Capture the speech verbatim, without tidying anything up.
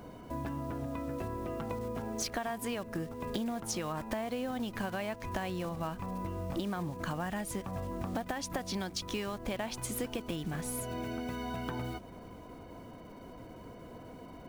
力強く命を与えるように輝く太陽は今も変わらず私たちの地球を照らし続けています。